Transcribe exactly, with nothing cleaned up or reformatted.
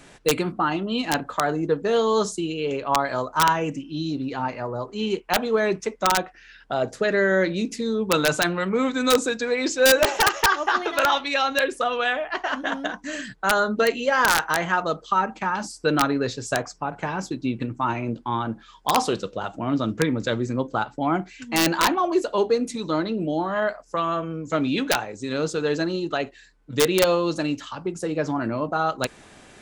They can find me at Carly DeVille, C A R L I D E V I L L E, everywhere, TikTok, uh, Twitter, YouTube, unless I'm removed in those situations. But I'll be on there somewhere. Mm-hmm. um, but yeah, I have a podcast, the Naughtylicious Sex Podcast, which you can find on all sorts of platforms, on pretty much every single platform. Mm-hmm. And I'm always open to learning more from, from you guys, you know, so if there's any like videos, any topics that you guys want to know about, like